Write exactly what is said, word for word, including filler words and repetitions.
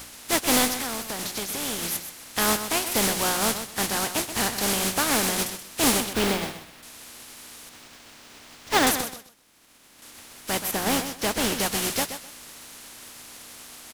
looking at health and disease, our place in the world and our impact on the environment in which we live. Tell us. Website w w w